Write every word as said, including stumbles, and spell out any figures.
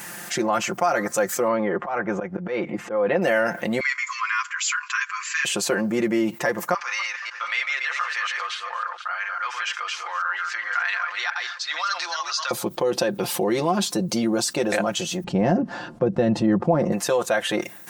actually launch your product. It's like throwing your product is like the bait. You throw it in there, and you may be going after a certain type of fish, a certain B two B type of company, but maybe a different fish goes for it, right? Or no fish goes for it, or you figure, I know, yeah. So you want to do all this stuff with prototype before you launch to de-risk it as yeah. much as you can. But then to your point, until it's actually